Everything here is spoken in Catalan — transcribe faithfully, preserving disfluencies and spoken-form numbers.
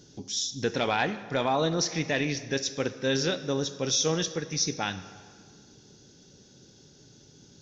de treball prevalen els criteris d'expertesa de les persones participants.